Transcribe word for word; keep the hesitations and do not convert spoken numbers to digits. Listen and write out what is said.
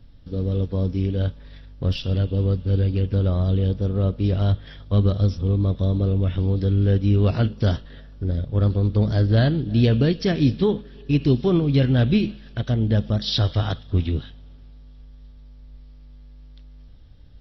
والفضيلة والشرف والدرجة العالية الرفيعة وبعثه المقام المحمود الذي وعدته. Nah, orang tonton azan, dia baca itu, itu pun ujar Nabi akan dapat syafaatku juga.